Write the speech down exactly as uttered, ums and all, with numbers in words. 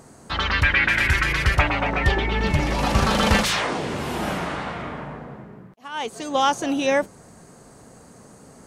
Hi, Sue Lawson here.